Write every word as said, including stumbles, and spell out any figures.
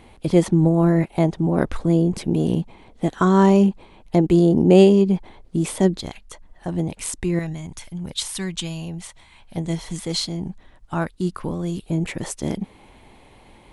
it is more and more plain to me that I am being made the subject of an experiment in which Sir James and the physician are equally interested.